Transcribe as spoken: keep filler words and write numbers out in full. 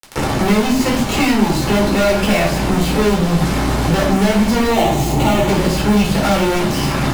Ninety-six channels get broadcast from Sweden, but nevertheless, target a Swedish audience.